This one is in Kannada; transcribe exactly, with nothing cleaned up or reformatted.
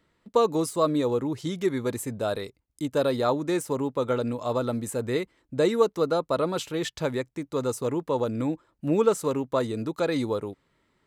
ರೂಪಾ ಗೋಸ್ವಾಮಿಯವರು ಹೀಗೆ ವಿವರಿಸಿದ್ದಾರೆ, ಇತರ ಯಾವುದೇ ಸ್ವರೂಪಗಳನ್ನು ಅವಲಂಬಿಸದೆ ದೈವತ್ವದ ಪರಮಶ್ರೇಷ್ಠ ವ್ಯಕ್ತಿತ್ವದ ಸ್ವರೂಪವನ್ನು ಮೂಲ ಸ್ವರೂಪ ಎಂದು ಕರೆಯುವರು.